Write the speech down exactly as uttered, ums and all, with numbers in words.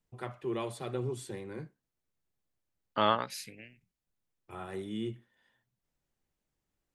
capturar o Saddam Hussein, né? Ah, sim. Aí